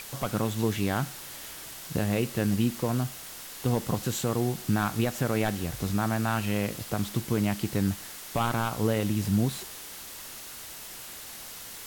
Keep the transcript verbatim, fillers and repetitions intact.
pak rozložia hej, ten výkon toho procesoru na viacero jadier. To znamená, že tam vstupuje nejaký ten paralelizmus.